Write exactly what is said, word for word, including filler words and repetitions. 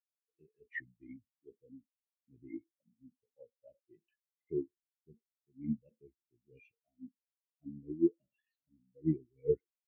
it, it should be within maybe a month of that date. So for me, that was progress, and I know I'm very aware